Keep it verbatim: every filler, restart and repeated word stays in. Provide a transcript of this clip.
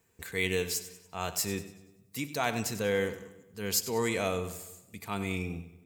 creatives uh, to deep dive into their their story of becoming